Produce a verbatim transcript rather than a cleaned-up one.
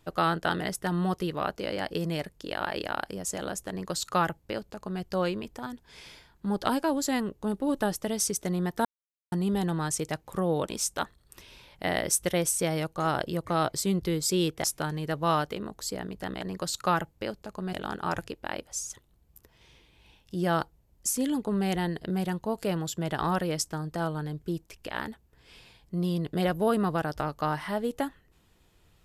joka antaa meille sitä motivaatiota ja energiaa ja, ja sellaista niin kuin skarppiutta, kun me toimitaan. Mutta aika usein, kun me puhutaan stressistä, niin me tarvitaan nimenomaan sitä kroonista stressiä, joka, joka syntyy siitä, että niitä vaatimuksia, mitä meillä niin kuin skarppiutta, kun meillä on arkipäivässä. Ja silloin, kun meidän, meidän kokemus meidän arjesta on tällainen pitkään, niin meidän voimavarat alkaa hävitä.